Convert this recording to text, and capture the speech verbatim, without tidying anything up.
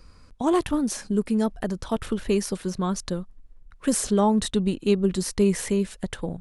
All at once, looking up at the thoughtful face of his master, Chris longed to be able to stay safe at home.